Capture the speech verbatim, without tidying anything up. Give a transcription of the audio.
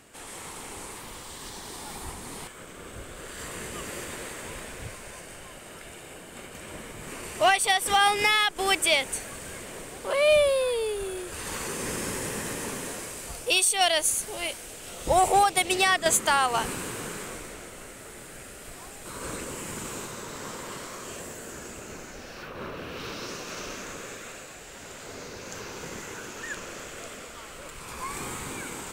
Ой, сейчас волна будет. Уи. Еще раз. Уи. Ого, до меня достало.